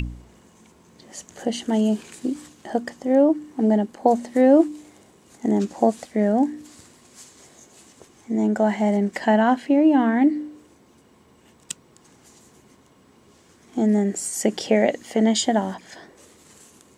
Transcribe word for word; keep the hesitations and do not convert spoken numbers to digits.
Just push my hook through. I'm going to pull through and then pull through. And then go ahead and cut off your yarn. And then secure it, finish it off.